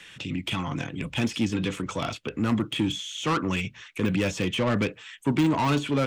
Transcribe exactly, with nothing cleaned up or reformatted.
team. You count on that. You know, Penske's in a different class, but number two certainly going to be S H R. But if we're being honest with